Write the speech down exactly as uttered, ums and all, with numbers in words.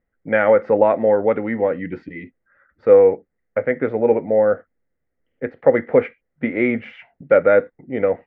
Now it's a lot more, what do we want you to see? So I think there's a little bit more, it's probably pushed the age that that, you know,